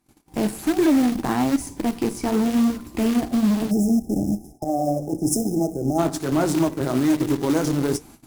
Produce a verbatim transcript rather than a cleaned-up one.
é, fundamentais para que esse aluno tenha um bom desempenho. A oficina de matemática é mais uma ferramenta que o Colégio Universitário